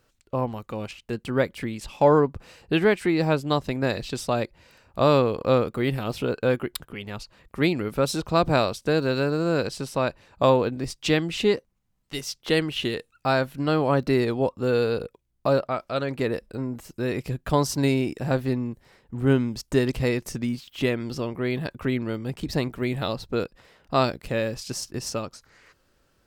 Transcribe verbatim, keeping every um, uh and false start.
Oh my gosh, the directory is horrible. The directory has nothing there. It's just like, oh, uh, greenhouse, uh, gre greenhouse, green room versus clubhouse. Da, da, da, da, da. It's just like, oh, and this gem shit, this gem shit. I have no idea what the, I, I, I don't get it. And they constantly having rooms dedicated to these gems on green green room. I keep saying greenhouse, but I don't care. It's just, it sucks.